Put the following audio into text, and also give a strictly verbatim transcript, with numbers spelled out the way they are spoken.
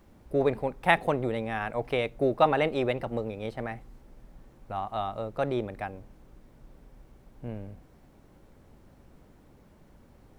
กูเป็นคนแค่คนอยู่ในงานโอเคกูก็มาเล่นอีเวนต์กับมึงอย่างนี้ใช่ไหมเหรอเออเออก็ดีเหมือนกันอืม